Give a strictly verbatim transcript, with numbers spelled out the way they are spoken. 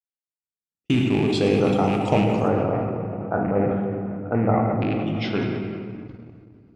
People would say that I'm comp writer, and, they, and that would be true.